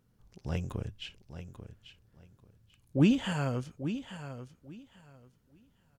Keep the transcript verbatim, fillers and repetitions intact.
language, language, language. We have, we have, we have, we have.